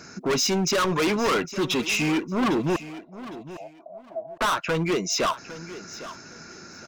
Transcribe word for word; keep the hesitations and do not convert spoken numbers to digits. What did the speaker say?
国新疆维吾尔自治区乌鲁木大专院校。